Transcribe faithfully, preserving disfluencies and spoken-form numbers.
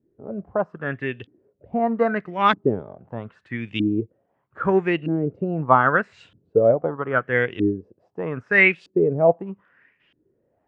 unprecedented pandemic lockdown thanks to the COVID nineteen virus. So I hope everybody out there is staying safe, staying healthy.